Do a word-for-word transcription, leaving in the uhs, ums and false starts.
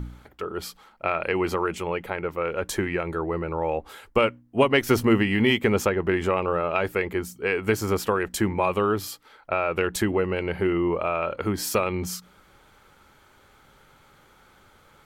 actors. Uh, it was originally kind of a, a two younger women role. But what makes this movie unique in the psychobilly genre, I think, is uh, this is a story of two mothers. Uh, they're two women who uh, whose sons